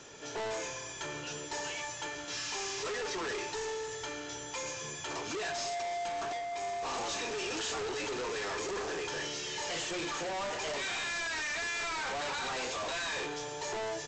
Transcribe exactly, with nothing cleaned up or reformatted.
Player three. Yes. Bombs can be useful even though they aren't worth anything. It's record as blank label.